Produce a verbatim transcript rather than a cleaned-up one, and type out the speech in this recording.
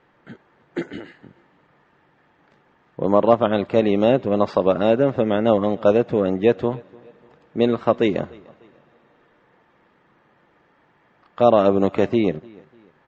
ومن رفع الكلمات ونصب آدم فمعناه أنقذته وأنجته من الخطيئة. قرأ ابن كثير